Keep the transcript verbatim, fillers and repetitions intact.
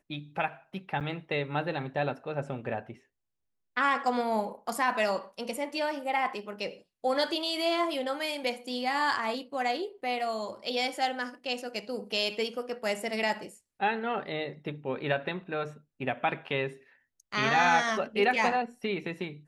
y prácticamente más de la mitad de las cosas son gratis. Ah, como, o sea, pero ¿en qué sentido es gratis? Porque uno tiene ideas y uno me investiga ahí por ahí, pero ella debe saber más que eso que tú, que te dijo que puede ser gratis. Ah, no, eh, tipo ir a templos, ir a parques, ir a, Ah, co- ir a ya. cosas, sí, sí, sí.